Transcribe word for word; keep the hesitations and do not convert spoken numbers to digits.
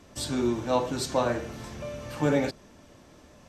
who helped us by putting a